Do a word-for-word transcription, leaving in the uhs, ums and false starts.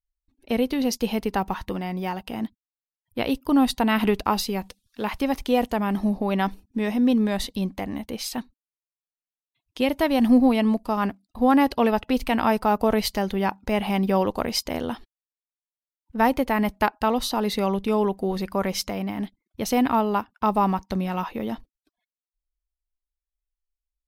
erityisesti heti tapahtuneen jälkeen, ja ikkunoista nähdyt asiat lähtivät kiertämään huhuina myöhemmin myös internetissä. Kiertävien huhujen mukaan huoneet olivat pitkän aikaa koristeltuja perheen joulukoristeilla. Väitetään, että talossa olisi ollut joulukuusi koristeineen ja sen alla avaamattomia lahjoja.